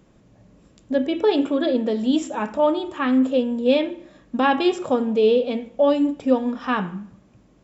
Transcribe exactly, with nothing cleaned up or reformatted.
the people included in the list are Tony Tan Keng Yam Babes Conde and Oei Tiong Ham